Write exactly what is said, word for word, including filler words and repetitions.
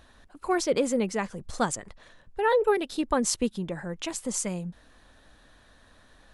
Of course, it isn't exactly pleasant, but I'm going to keep on speaking to her just the same.